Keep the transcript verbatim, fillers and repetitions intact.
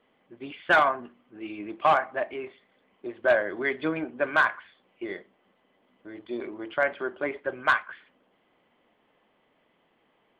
the sound, the the part that is is better. We're doing the max here. We're do we're trying to replace the max.